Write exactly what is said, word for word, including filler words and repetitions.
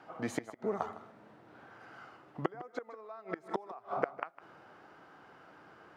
di Singapura. Beliau cemerlang di sekolah dan